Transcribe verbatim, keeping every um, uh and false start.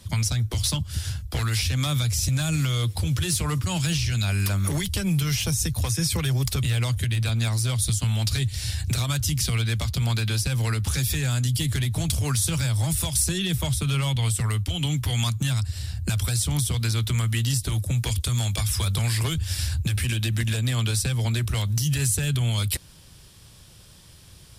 trente-cinq pour cent pour le schéma vaccinal complet sur le plan régional. Week-end de chassés-croisés sur les routes. Et alors que les dernières heures se sont montrées dramatiques sur le département des Deux-Sèvres, le préfet a indiqué que les contrôles seraient renforcés, les forces de l'ordre sur le pont, donc pour maintenir la pression sur des automobilistes au comportement parfois dangereux. Depuis le début de l'année en Deux-Sèvres, on déplore dix décès, dont